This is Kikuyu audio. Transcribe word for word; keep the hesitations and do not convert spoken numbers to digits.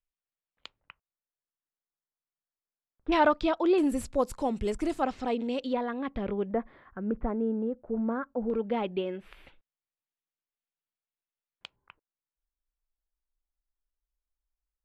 Kiharo kia Ulinzi Sports Complex kiri barabara-inĩ ya Lang'ata Road mitanini kuma Uhuru Gardens.